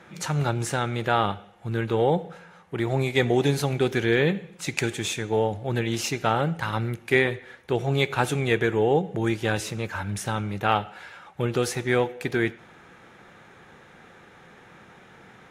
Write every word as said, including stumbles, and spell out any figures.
참 감사합니다. 오늘도 우리 홍익의 모든 성도들을 지켜주시고 오늘 이 시간 다 함께 또 홍익 가족 예배로 모이게 하시니 감사합니다. 오늘도 새벽 기도에